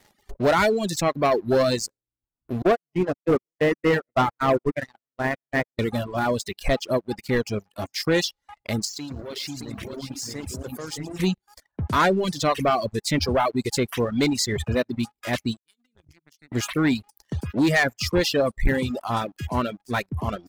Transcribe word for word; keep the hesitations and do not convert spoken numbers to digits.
what I wanted to talk about was what Gina Phillips said there about how we're going to have flashbacks that are going to allow us to catch up with the character of, of Trish and see what she's enjoyed since the first movie. I want to talk about a potential route we could take for a miniseries, because at the be- at the ending of Jeepers Creepers three, we have Trisha appearing uh, on a like on a